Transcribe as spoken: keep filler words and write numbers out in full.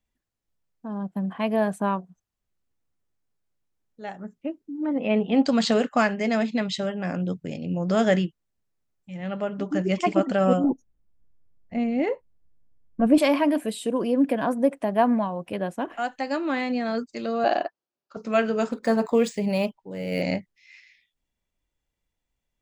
آه، كان حاجة صعبة. لا بس تحس إن- يعني انتوا مشاوركم عندنا واحنا مشاورنا عندكم، يعني الموضوع غريب. يعني انا برضو كانت مفيش جات لي حاجة في فترة. الشروق. ايه. مفيش أي حاجة في الشروق، يمكن قصدك تجمع وكده، اه، صح؟ التجمع، يعني انا قلت اللي هو كنت برضو باخد كذا كورس هناك و...